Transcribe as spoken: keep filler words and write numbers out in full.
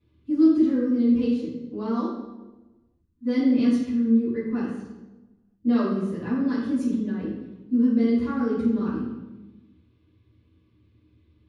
He looked at her with an impatient "Well?" Then, in answer to her mute request, "No," he said, "I will not kiss you to night. You have been entirely too naughty."